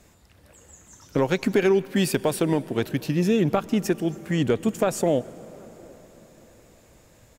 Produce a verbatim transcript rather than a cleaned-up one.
Alors récupérer l'eau de pluie, ce n'est pas seulement pour être utilisé. Une partie de cette eau de pluie doit de toute façon